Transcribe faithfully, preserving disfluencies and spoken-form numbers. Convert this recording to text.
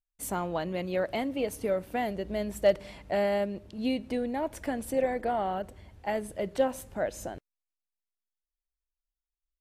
someone, when you're envious to your friend, it means that um, you do not consider God as a just person.